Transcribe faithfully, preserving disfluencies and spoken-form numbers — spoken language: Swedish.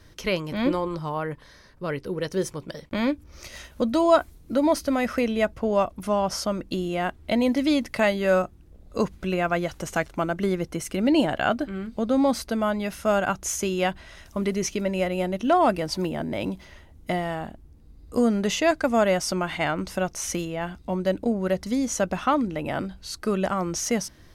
kränkt, mm. någon har varit orättvis mot mig. Mm. Och då, då måste man ju skilja på vad som är, en individ kan ju uppleva jättestarkt att man har blivit diskriminerad. Mm. Och då måste man ju, för att se om det är diskriminering enligt lagens mening, eh, undersöka vad det är som har hänt för att se om den orättvisa behandlingen skulle anses